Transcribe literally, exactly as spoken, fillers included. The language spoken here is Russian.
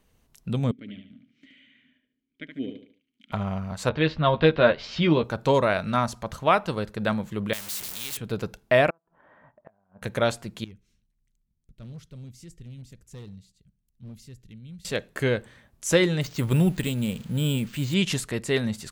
Думаю, понятно. Так вот. Соответственно, вот эта сила, которая нас подхватывает, когда мы влюбляемся, есть вот этот R, как раз-таки, потому что мы все стремимся к цельности. Мы все стремимся к цельности внутренней, не физической цельности,